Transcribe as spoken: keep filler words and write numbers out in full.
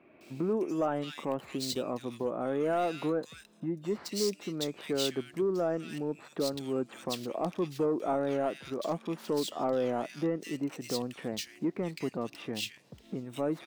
blue line crossing the overbought area. Go, you just need to make sure the blue line moves downwards from the overbought area to the oversold area, then it is a downtrend. You can put option. In vice